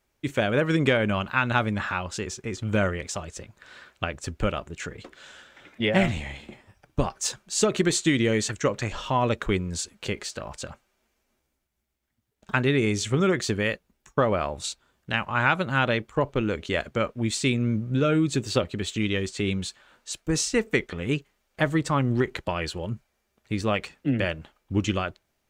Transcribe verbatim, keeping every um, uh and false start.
be fair, with everything going on and having the house, it's it's very exciting, like to put up the tree. Yeah. Anyway, but Succubus Studios have dropped a Harlequins Kickstarter, and it is, from the looks of it, Pro Elves. Now, I haven't had a proper look yet, but we've seen loads of the Succubus Studios teams. Specifically, every time Rick buys one, he's like, mm. Ben, would you like